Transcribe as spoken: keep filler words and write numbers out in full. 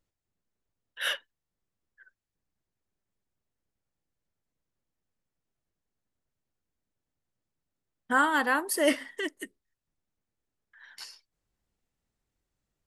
हाँ, आराम से।